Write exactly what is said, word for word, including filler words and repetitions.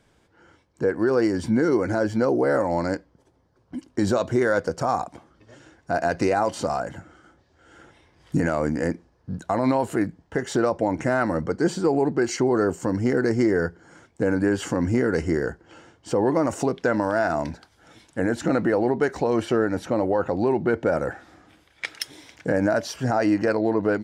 that really is new and has no wear on it is up here at the top, uh, at the outside. You know, and, and I don't know if it picks it up on camera, but this is a little bit shorter from here to here than it is from here to here. So we're going to flip them around, and it's going to be a little bit closer, and it's going to work a little bit better. And that's how you get a little bit